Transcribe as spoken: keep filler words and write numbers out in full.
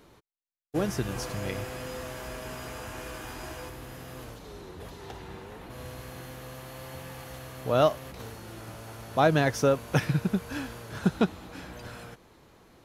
Coincidence to me. Well, bye, Max Up.